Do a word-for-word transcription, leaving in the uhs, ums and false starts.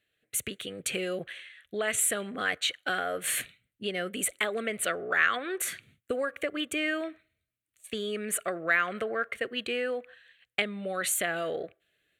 speaking to, less so much of, you know, these elements around the work that we do, themes around the work that we do, and more so